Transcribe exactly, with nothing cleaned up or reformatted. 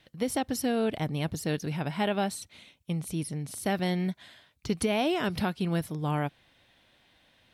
this episode and the episodes we have ahead of us in season seven. Today, I'm talking with Laura.